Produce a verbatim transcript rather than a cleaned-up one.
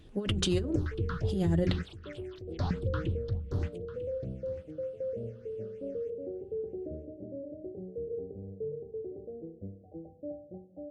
Wouldn't you? He added.